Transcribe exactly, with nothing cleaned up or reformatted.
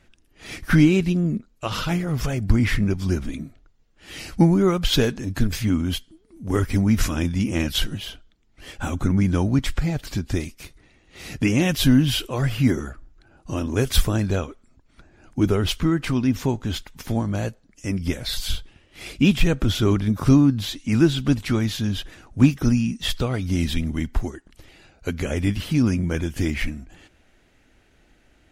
creating a higher vibration of living. When we are upset and confused, where can we find the answers? How can we know which path to take? The answers are here on Let's Find Out, with our spiritually focused format and guests. Each episode includes Elizabeth Joyce's weekly stargazing report, a guided healing meditation,